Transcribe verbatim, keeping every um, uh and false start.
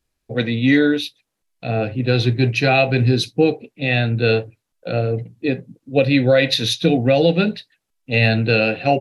over the years. Uh, he does a good job in his book, and uh, uh, it, what he writes is still relevant and uh, help